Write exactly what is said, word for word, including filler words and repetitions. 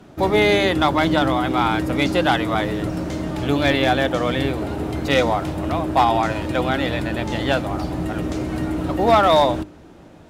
ကိုဗစ်နောက်ပိုင်းကျတော့အဲ့မှာသပင်ကျက်တာတွေပါလူငယ်တွေကလည်းတော်တော်လေးကိုကျဲသွားတယ်ပေါ့နော်ပါသွားတယ်လုပ်ငန်းတွေလည်းနည်းနည်းပြန်ရပ်သွားတာပေါ့အဲ့လိုအခုကတော့